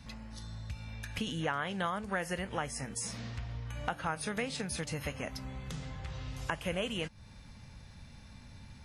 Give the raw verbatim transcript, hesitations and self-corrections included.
P E I non-resident license, a conservation certificate, a Canadian